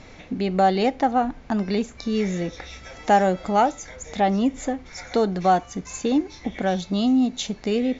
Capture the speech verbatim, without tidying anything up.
Биболетова, английский язык, второй класс, страница сто двадцать семь, упражнение четыре